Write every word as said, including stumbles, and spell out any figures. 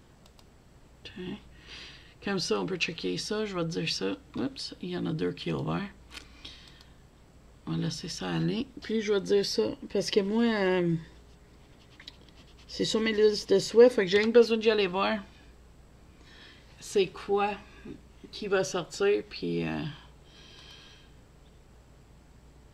Okay. Comme ça, on peut checker ça. Je vais te dire ça. Oups, il y en a deux qui ont ouvert. On va laisser ça aller. Puis, je vais te dire ça. Parce que moi, euh, c'est sur mes listes de souhaits. Fait que j'ai rien besoin d'y aller voir. C'est quoi qui va sortir. Puis, euh,